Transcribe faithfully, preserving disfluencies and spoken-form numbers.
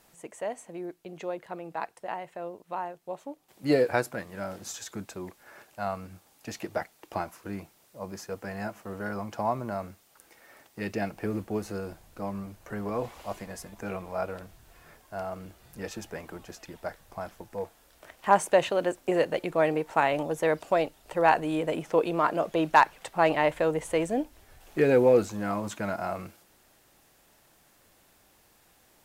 Success. Have you enjoyed coming back to the A F L via WAFL? Yeah, it has been. You know, it's just good to um, just get back to playing footy. Obviously, I've been out for a very long time, and um, yeah, down at Peel, the boys are going pretty well. I think they're sitting third on the ladder, and um, yeah, it's just been good just to get back playing football. How special is it that you're going to be playing? Was there a point throughout the year that you thought you might not be back to playing A F L this season? Yeah, there was. You know, I was going to. Um,